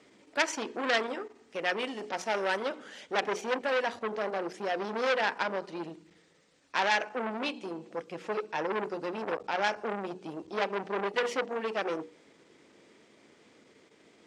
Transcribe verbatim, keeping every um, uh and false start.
casi un año, que en abril del pasado año, la presidenta de la Junta de Andalucía viniera a Motril a dar un mitin, porque fue a lo único que vino, a dar un mitin y a comprometerse públicamente